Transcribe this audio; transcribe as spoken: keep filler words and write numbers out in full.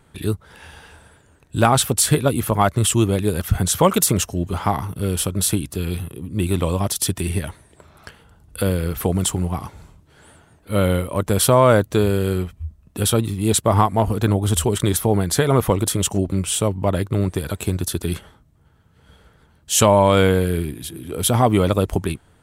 Lars fortæller i forretningsudvalget, at hans folketingsgruppe har øh, sådan set øh, nikket lodret til det her øh, formandshonorar. Øh, og da så, at øh, da så Jesper Hammer, den organisatoriske næstformand, taler med folketingsgruppen, så var der ikke nogen der, der kendte til det. Så, øh, så har vi jo allerede et problem.